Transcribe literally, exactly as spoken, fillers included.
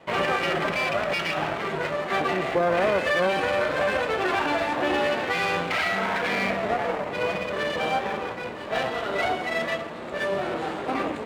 Badass, man.